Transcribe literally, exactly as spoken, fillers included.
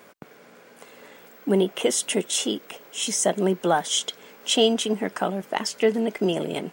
When he kissed her cheek, she suddenly blushed, changing her color faster than a chameleon.